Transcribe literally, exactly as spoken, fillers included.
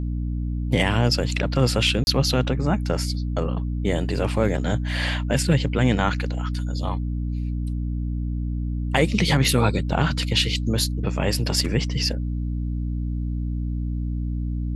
Ja, also ich glaube, das ist das Schönste, was du heute gesagt hast. Also hier in dieser Folge, ne? Weißt du, ich habe lange nachgedacht. Also eigentlich habe ich sogar gedacht, Geschichten müssten beweisen, dass sie wichtig sind.